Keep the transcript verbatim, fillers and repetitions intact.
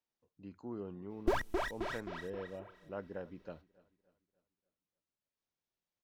di cui ognuno comprendeva la gravità.